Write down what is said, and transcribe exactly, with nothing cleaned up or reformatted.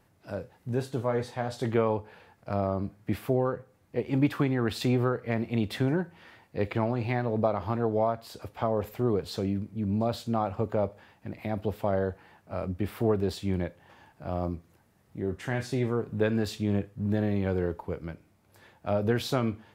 Uh, this device has to go um, before, in between your receiver and any tuner. It can only handle about one hundred watts of power through it, so you, you must not hook up an amplifier uh, before this unit. Um, your transceiver, then this unit, then any other equipment. Uh, there's some